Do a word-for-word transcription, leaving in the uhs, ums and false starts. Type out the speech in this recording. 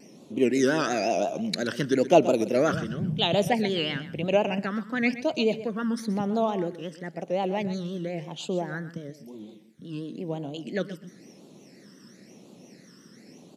prioridad a, a la gente local para que trabaje, ¿no? Claro, esa es la idea. Primero arrancamos con esto y después vamos sumando a lo que es la parte de albañiles, ayudantes y, y bueno, y lo que...